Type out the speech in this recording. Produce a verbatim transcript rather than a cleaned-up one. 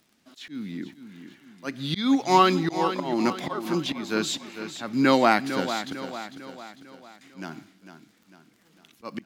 to you. Like you on your own, apart from Jesus, have no access to this. None. None. But